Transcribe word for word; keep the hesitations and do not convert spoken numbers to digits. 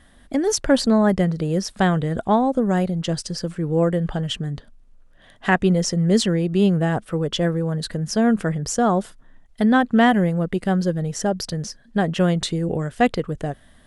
In this personal identity is founded all the right and justice of reward and punishment, happiness and misery being that for which everyone is concerned for himself, and not mattering what becomes of any substance, not joined to or affected with that.